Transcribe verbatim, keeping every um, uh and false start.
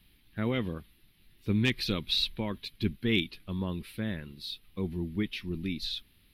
However, the mix-up sparked debate among fans over which release.